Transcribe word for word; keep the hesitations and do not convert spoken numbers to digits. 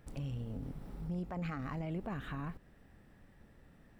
เอ๋มีปัญหาอะไรหรือเปล่าคะ